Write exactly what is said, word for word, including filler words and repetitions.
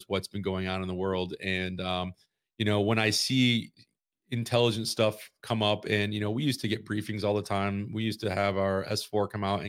what's been going on in the world. And, um, you know, when I see intelligence stuff come up, and, you know, we used to get briefings all the time. We used to have our S four come out and